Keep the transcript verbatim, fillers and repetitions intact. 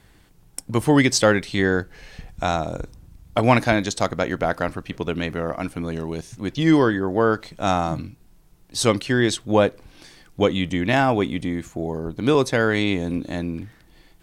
Before we get started here, uh, I want to kind of just talk about your background for people that maybe are unfamiliar with, with you or your work. Um, so I'm curious what what you do now, what you do for the military, and, and